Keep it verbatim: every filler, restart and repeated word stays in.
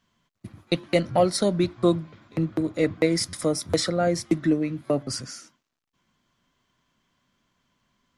It can also be cooked into a paste for specialized gluing purposes.